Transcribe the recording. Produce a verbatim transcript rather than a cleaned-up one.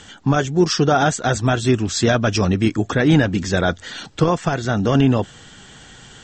مجبور شده است از مرز روسیه به جانب اوکراین بگذرد تا فرزندان ناب